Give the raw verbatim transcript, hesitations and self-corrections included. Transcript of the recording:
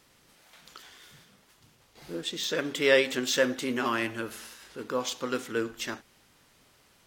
Verses seventy-eight and seventy-nine of the Gospel of Luke, chapter